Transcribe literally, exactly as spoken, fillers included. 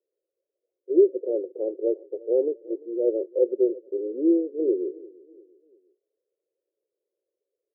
He is the kind of complex performance which you haven't evidenced in years and years.